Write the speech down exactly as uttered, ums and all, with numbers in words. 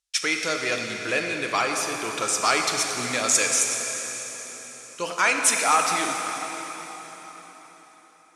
Später werden die blendende Weiße durch das weitest Grüne ersetzt. Doch einzigartige